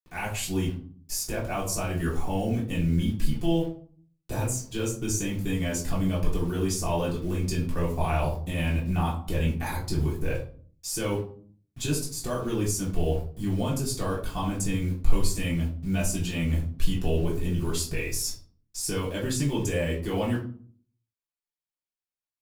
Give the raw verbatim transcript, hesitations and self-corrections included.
actually step outside of your home and meet people, that's just the same thing as coming up with a really solid LinkedIn profile and not getting active with it. So just start really simple. You want to start commenting, posting, messaging people within your space. So every single day, go on your